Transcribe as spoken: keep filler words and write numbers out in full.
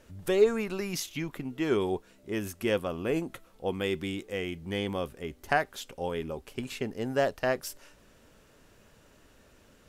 very least you can do is give a link or maybe a name of a text or a location in that text.